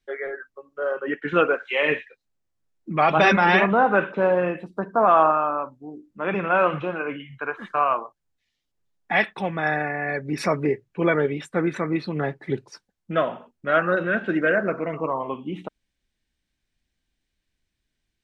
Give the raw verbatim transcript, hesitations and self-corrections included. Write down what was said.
che non, non gli è piaciuta per niente. Ma Vabbè, neanche ma secondo è... me perché si aspettava, boh, magari non era un genere che gli interessava. è come Vis-a-Vis. Tu l'hai mai vista Vis-a-Vis su Netflix? No, me l'hanno mi hanno detto di vederla, però ancora non l'ho vista.